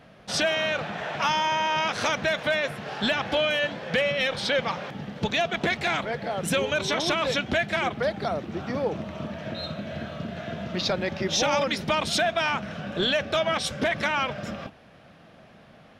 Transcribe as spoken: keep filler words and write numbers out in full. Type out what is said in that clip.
שר אחת אפס להפועל באר שבע. פוגע בפקר, זה אומר שהשער של פקר. פקר, בדיוק. משנה כיוון. שער מספר שבע לתומש פקארט.